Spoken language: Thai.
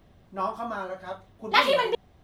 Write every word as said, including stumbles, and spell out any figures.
น้องเข้ามาแล้วครับคุณแล้วที่มัน